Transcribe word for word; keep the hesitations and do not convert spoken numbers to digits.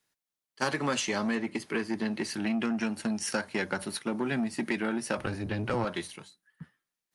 დადგმაში ამერიკის პრეზიდენტის ლინდონ ჯონსონის სახეა გაცოცხლებული მისი პირველი საპრეზიდენტო ვადის დროს.